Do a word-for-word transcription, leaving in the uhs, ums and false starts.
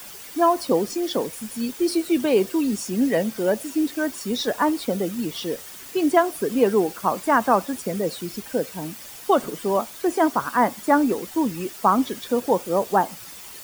要求新手司机必须具备注意行人和自行车骑士安全的意识，并将此列入考驾照之前的学习课程。霍楚说，这项法案将有助于防止车祸和晚